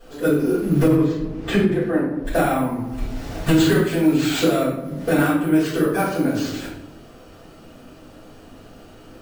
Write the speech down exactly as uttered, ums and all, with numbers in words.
those two different um, descriptions, uh, an optimist or a pessimist.